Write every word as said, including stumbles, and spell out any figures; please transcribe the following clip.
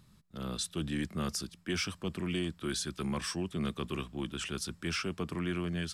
сто девятнадцать пеших патрулей, то есть это маршруты, на которых будет осуществляться пешее патрулирование